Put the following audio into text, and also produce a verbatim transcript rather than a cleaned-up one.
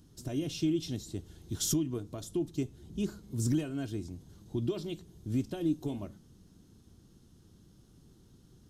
Настоящие личности, их судьбы, поступки, их взгляды на жизнь. Художник Виталий Комар.